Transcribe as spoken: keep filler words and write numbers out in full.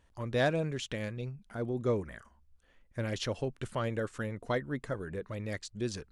On that understanding I will go now, and I shall hope to find our friend quite recovered at my next visit.